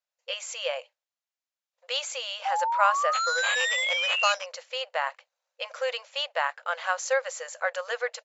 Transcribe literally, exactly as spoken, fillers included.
A C A. B C E has a process for receiving and responding to feedback, including feedback on how services are delivered to